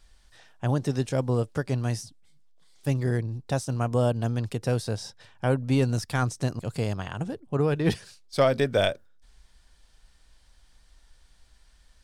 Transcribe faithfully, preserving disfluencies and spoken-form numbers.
I went through the trouble of pricking my finger and testing my blood, and I'm in ketosis. I would be in this constant, okay, am I out of it? What do I do? So I did that.